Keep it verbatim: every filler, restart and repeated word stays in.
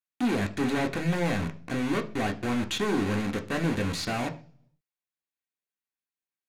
He acted like a man, and looked like one too when he defended himself.